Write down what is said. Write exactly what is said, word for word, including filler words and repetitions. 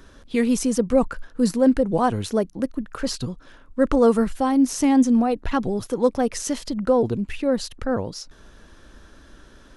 Here he sees a brook whose limpid waters, like liquid crystal, ripple over fine sands and white pebbles that look like sifted gold and purest pearls.